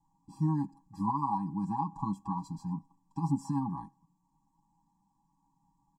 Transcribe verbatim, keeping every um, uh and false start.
Hear it dry without post-processing doesn't sound right.